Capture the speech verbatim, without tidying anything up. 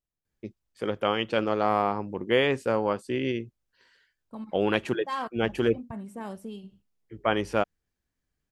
y se lo estaban echando a las hamburguesas o así, Como o una chuleta, empanizado, una como chuleta empanizado, sí. empanizada.